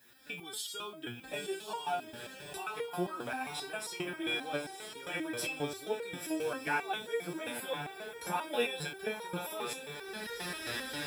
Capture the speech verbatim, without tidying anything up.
He was so dependent on pocket quarterbacks, and that's the area what you know, every team was looking for. A guy like Baker Mayfield probably isn't picked in the first